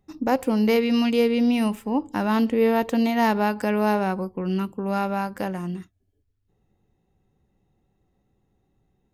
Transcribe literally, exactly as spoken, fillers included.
batunda ebimuli ebimyufu abantu bye batonera abaagalwa baabwe ku lunaku lw'abaagalana.